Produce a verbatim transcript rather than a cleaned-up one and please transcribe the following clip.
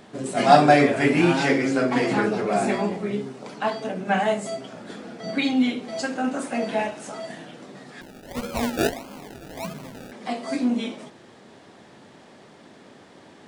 Mamma è felice che sta meglio a trovare. Siamo qui a tre mesi, quindi c'è tanta stanchezza. E quindi